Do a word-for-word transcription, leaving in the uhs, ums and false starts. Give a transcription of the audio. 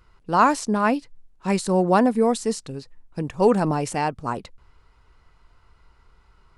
Last night I saw one of your sisters and told her my sad plight.